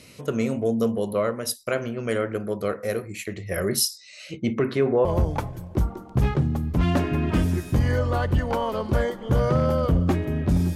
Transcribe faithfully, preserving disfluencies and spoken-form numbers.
também um bom Dumbledore, mas pra mim o melhor Dumbledore era o Richard Harris. E porque eu gosto. You feel like you wanna make love.